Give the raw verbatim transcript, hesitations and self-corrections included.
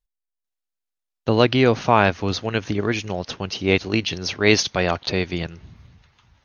The Legio V was one of the original twenty-eight legions raised by Octavian.